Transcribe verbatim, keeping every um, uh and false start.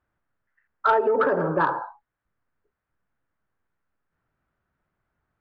啊，有可能的。